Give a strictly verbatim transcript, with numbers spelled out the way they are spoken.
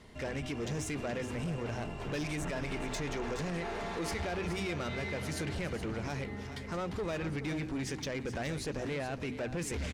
गाने की वजह से वायरल नहीं हो रहा, बल्कि इस गाने के पीछे जो वजह है उसके कारण भी ये मामला काफी सुर्खियां बटोर रहा है। हम आपको वायरल वीडियो की पूरी सच्चाई बताएं उससे पहले आप एक बार फिर से